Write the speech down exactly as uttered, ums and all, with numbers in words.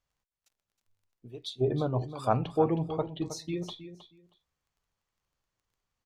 Wird hier immer noch Brandrodung praktiziert?